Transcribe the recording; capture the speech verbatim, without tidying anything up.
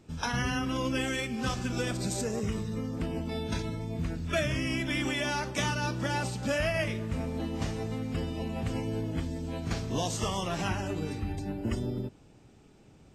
I know there ain't nothing left to say. Baby, we all got our price to pay. Lost on a highway.